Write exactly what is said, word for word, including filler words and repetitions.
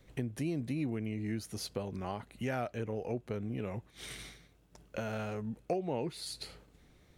In D and D, when you use the spell knock, yeah, it'll open, you know, um, almost